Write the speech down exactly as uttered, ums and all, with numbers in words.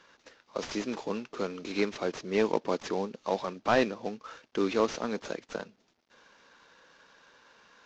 Aus diesem Grund können gegebenenfalls mehrere Operationen auch an beiden Augen durchaus angezeigt sein.